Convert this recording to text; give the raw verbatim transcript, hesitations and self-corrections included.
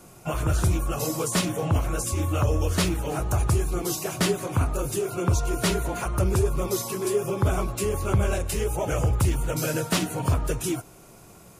ما احنا خيف لا هو سيفهم، ما احنا سيف لا هو خيفهم، حتى حديثنا مش كحديثهم، حتى ضيفنا مش كيفهم، حتى مريضنا مش كمريضهم، ما هم كيفنا ما لا كيفهم، ما هم كيفنا ما لا كيفهم حتى كيف